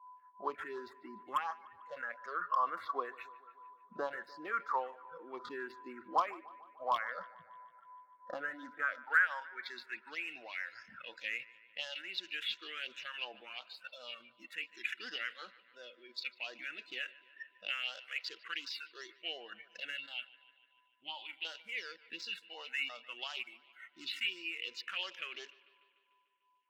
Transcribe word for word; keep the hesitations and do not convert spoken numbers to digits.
which is the black connector on the switch. Then it's neutral, which is the white wire. And then you've got ground, which is the green wire, okay? And these are just screw-in terminal blocks. Um, you take your screwdriver that we've supplied you in the kit. Uh, it makes it pretty straightforward. And then uh, what we've got here, this is for the uh, the lighting. You see it's color-coded.